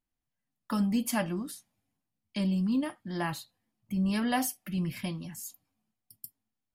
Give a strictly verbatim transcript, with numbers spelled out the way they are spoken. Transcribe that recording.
Con dicha luz, elimina las "tinieblas primigenias".